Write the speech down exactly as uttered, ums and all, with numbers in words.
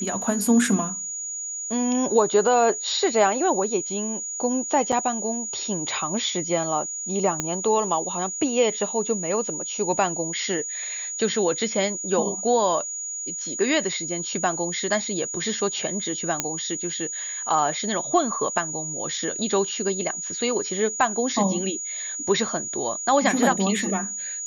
比较宽松，是吗？嗯，我觉得是这样，因为我已经工在家办公挺长时间了，一两年多了嘛。我好像毕业之后就没有怎么去过办公室，就是我之前有哦，过几个月的时间去办公室，但是也不是说全职去办公室，就是呃是那种混合办公模式，一周去个一两次，所以我其实办公室经哦，历不是很多。那我不是很想知道平时，多是吧？